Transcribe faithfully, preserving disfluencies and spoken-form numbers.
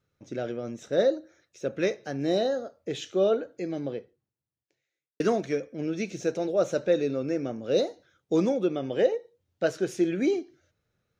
quand il est arrivé en Israël, qui s'appelait Aner, Eshkol et Mamré. Et donc, on nous dit que cet endroit s'appelle Enoné Mamré, au nom de Mamré, parce que c'est lui